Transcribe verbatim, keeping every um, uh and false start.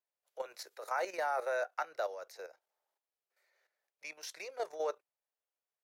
und drei Jahre andauerte. Die Muslime wurden